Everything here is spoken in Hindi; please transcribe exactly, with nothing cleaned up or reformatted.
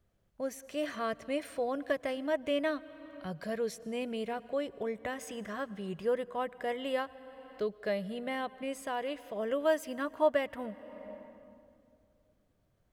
उसके हाथ में फ़ोन कतई मत देना। अगर उसने मेरा कोई उल्टा सीधा वीडियो रिकॉर्ड कर लिया तो कहीं मैं अपने सारे फॉलोवर्स ही न खो बैठूँ।